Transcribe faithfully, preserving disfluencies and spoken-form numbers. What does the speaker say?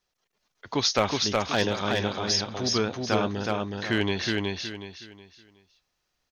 Gustav, Gustav eine Reihe aus Bube, Dame, Dame, König, König.